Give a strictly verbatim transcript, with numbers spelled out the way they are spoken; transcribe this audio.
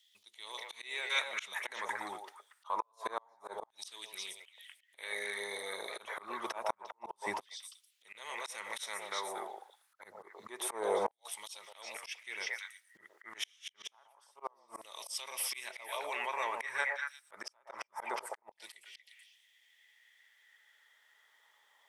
منطقي اه، هي مش محتاجة مجهود، خلاص هي واحد زائد واحد يساوي اتنين. آه، الحلول بتاعتها بتكون بسيطة. إنما مثلا مثلا لو جيت في موقف مثلا أو مشكلة مش مش عارف أصلا أتصرف فيها أو أول مرة أواجهها، فدي ساعتها مش محتاجة تفكير منطقي.